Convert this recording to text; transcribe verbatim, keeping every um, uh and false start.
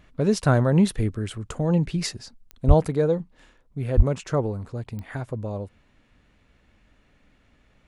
By this time, our newspapers were torn in pieces, and altogether, we had much trouble in collecting half a bottle.